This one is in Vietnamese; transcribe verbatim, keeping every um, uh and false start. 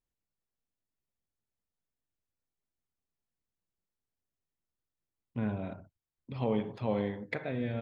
À, hồi hồi cách đây